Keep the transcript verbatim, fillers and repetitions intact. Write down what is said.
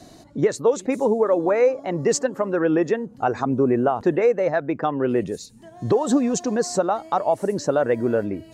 Yes, those people who were away and distant from the religion, alhamdulillah, today they have become religious. Those who used to miss salah are offering salah regularly.